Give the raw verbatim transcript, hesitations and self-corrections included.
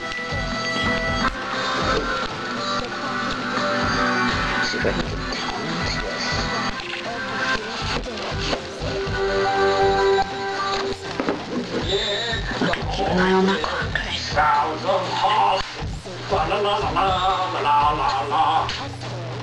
Сегодня keep an eye on that clock, guys. La la la la la la la la.